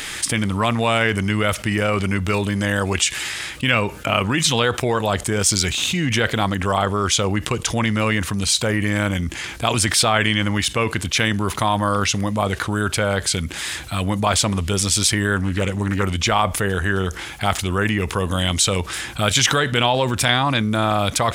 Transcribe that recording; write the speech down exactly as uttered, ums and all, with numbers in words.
extending the runway, the new F B O, the new building there, which, you know, a regional airport like this is a huge economic driver. So we put twenty million dollars from the state in, and that was exciting. And then we spoke at the Chamber of Commerce and went by the career techs and uh, went by some of the businesses here. And we've got it, we're going to go to the job fair here after the radio program. So uh, it's just great. Been all over town and uh, talked